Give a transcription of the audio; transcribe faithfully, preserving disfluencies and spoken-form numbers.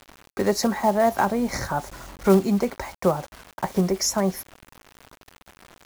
Bydd y tymheredd ar ei uchaf rhwng un deg pedwar ac un deg saith